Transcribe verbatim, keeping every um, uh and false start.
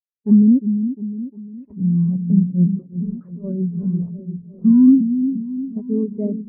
A minute, a minute, a minute, a minute, has entered the story room. Several dead